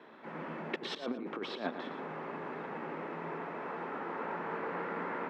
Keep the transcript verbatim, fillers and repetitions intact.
to seventy percent.